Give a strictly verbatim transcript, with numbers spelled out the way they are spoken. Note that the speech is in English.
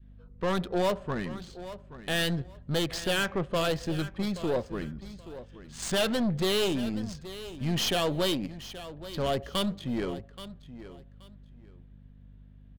burnt offerings, and make sacrifices of peace offerings. Seven days you shall wait till I come to you.